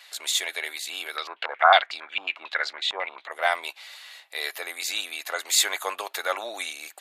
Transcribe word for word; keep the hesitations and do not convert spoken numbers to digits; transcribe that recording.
trasmissioni televisive da tutte le parti, inviti in trasmissioni, in programmi eh, televisivi, trasmissioni condotte da lui,